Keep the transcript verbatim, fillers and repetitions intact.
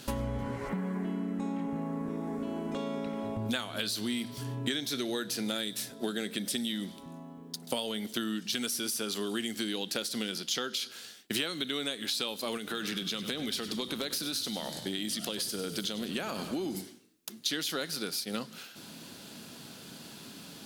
Now, as we get into the word tonight, we're going to continue following through Genesis as we're reading through the Old Testament as a church. If you haven't been doing that yourself, I would encourage you to jump in. We start the book of Exodus tomorrow. It'll be an easy place to, to jump in. Yeah, woo. Cheers for Exodus, you know.